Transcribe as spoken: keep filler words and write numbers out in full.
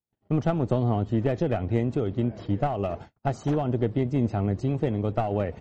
那么川普总统其实在这两天就已经提到了，他希望这个边境墙的经费能够到位。